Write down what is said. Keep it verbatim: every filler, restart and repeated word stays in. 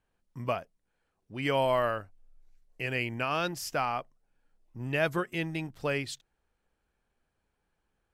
But we are in a nonstop, never-ending place.